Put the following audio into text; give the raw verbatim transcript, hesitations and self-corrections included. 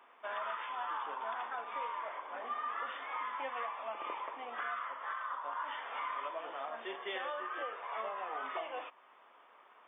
来了，然后还有这个，哎，接不了了，那个。好的，我来帮你拿，谢谢，谢谢。然后这个，这个。